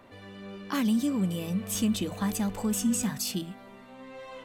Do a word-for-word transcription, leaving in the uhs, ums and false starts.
二零一五年迁至花椒坡新校区。